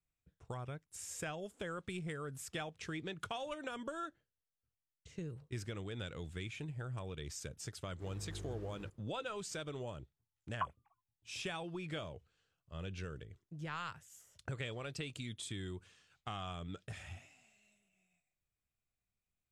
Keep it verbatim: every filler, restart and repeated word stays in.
Products, Cell Therapy Hair and Scalp Treatment. Caller number two is going to win that Ovation Hair Holiday Set. six five one, six four one, one oh seven one. Now, shall we go on a journey? Yes. Okay, I want to take you to um,